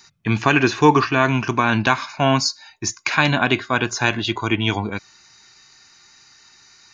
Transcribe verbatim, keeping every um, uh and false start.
Im Falle des vorgeschlagenen globalen Dachfonds ist keine adäquate zeitliche Koordinierung ersichtlich.